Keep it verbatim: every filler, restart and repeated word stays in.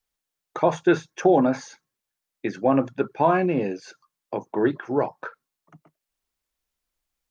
Kostas Tornis is one of the pioneers of Greek rock.